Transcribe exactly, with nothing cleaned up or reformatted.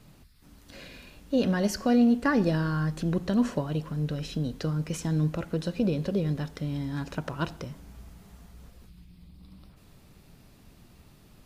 Eh, ma le scuole in Italia ti buttano fuori quando hai finito, anche se hanno un parco giochi dentro, devi andartene da un'altra parte.